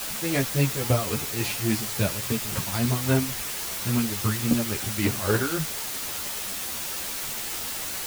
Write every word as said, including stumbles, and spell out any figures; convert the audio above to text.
The thing I think about with issues is that like they can climb on them, and when you're breeding them, it can be harder.